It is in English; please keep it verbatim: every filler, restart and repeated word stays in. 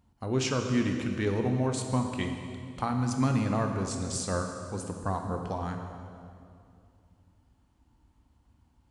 I wish our beauty could be a little more spunky. Time is money in our business, sir, was the prompt reply.